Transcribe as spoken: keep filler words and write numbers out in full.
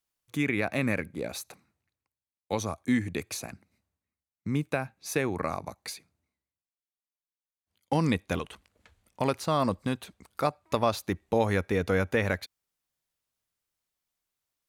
Kirja energiasta. Osa yhdeksän. Mitä seuraavaksi? Onnittelut. Olet saanut nyt kattavasti pohjatietoja tehdäksesi